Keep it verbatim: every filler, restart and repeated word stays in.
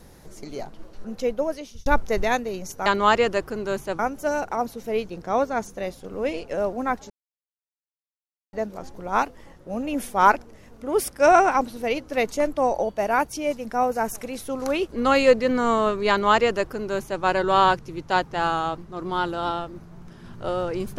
Consiliar. În cei douăzeci și șapte de ani de instanță, ianuarie de când se am suferit din cauza stresului un accident vascular, un infarct, plus că am suferit recent o operație din cauza scrisului. Noi din ianuarie, de când se va relua activitatea normală a instanței,